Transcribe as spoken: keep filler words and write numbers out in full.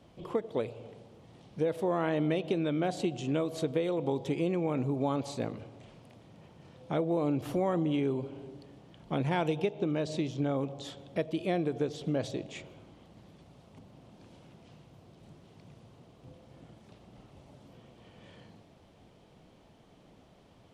quickly. Therefore, I am making the message notes available to anyone who wants them. I will inform you on how to get the message notes at the end of this message.